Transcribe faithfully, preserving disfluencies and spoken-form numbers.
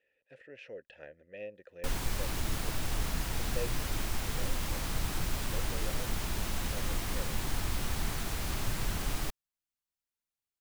After a short time, the man declared himself